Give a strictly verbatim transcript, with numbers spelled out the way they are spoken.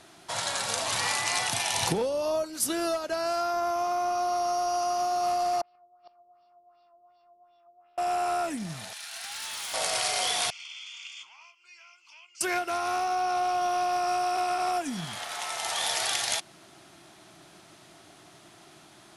คนเสื้อแดงเสื้อแดง